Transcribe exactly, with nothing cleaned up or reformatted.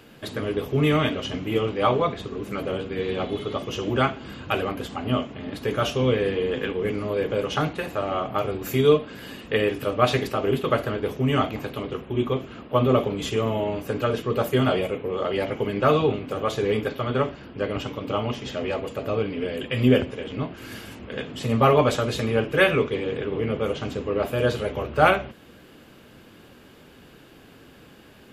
Este mes de junio, en los envíos de agua que se producen a través de Acuífero Tajo Segura al Levante español. En este caso, eh, el gobierno de Pedro Sánchez ha, ha reducido el trasvase que estaba previsto para este mes de junio a quince hectómetros cúbicos, cuando la Comisión Central de Explotación había, había recomendado un trasvase de veinte hectómetros, ya que nos encontramos y se había constatado el nivel, el nivel tres, ¿no? Eh, sin embargo, a pesar de ese nivel tres, lo que el gobierno de Pedro Sánchez vuelve a hacer es recortar